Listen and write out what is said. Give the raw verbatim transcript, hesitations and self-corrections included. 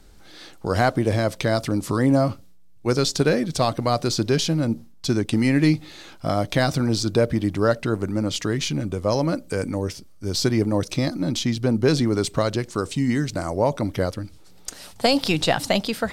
We're happy to have Catherine Farina with us today to talk about this addition and to the community. Uh, Catherine is the Deputy Director of Administration and Development at North, the City of North Canton, and she's been busy with this project for a few years now. Welcome, Catherine. Thank you, Jeff. Thank you for